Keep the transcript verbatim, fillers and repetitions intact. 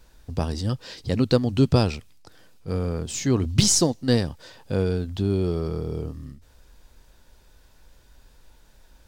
Parisien. Il y a notamment deux pages euh, sur le bicentenaire euh, de... Euh,